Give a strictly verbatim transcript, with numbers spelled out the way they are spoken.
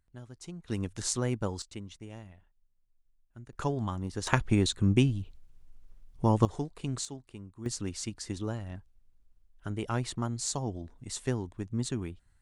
Now the tinkling of the sleigh bells tinge the air, and the coal man is as happy as can be, while the hulking, sulking grizzly seeks his lair, and the iceman's soul is filled with misery.